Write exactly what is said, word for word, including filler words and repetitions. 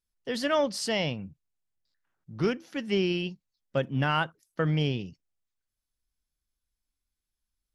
There's an old saying, good for thee, but not for me.